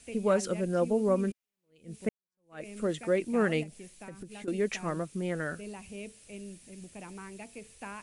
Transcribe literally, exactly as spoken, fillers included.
He was of a noble Roman family and famous alike for his great learning and peculiar charm of manner.